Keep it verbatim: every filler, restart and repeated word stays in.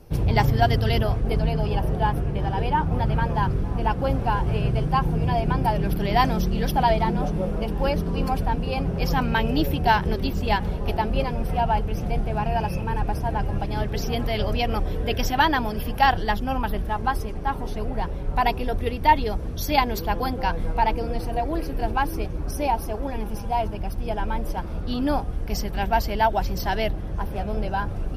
en la ciudad de Toledo, de Toledo y en la ciudad de Talavera, una demanda de la cuenca eh, del Tajo y una demanda de los toledanos y los talaveranos. Después tuvimos también esa magnífica noticia que también anunciaba el presidente Barreda la semana pasada, acompañado del presidente del Gobierno, de que se van a modificar las normas del trasvase Tajo Segura para que lo prioritario sea nuestra cuenca, para que donde se regule ese trasvase sea según las necesidades de Castilla-La Mancha y no que se trasvase el agua sin saber hacia dónde va.